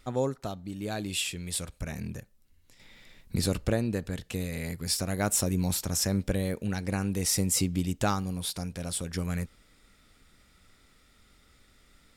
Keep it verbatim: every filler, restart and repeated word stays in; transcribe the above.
Una volta Billie Eilish mi sorprende. Mi sorprende perché questa ragazza dimostra sempre una grande sensibilità nonostante la sua giovane età.